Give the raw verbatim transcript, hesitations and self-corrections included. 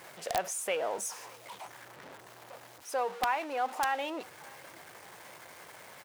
of sales. So by meal planning,